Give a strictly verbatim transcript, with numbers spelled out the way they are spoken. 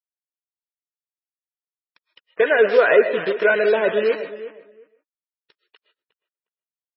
Kana zuwa aiki duk ranar Lahadi ne?